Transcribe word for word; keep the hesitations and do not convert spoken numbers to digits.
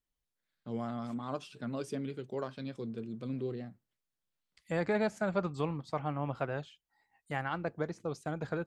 هو أنا ما اعرفش كان ناقص يعمل ايه في الكوره عشان ياخد البالون دور يعني. هي كده كده السنه اللي فاتت ظلم بصراحه ان هو ما خدهاش. يعني عندك باريس لو السنه دي خدتها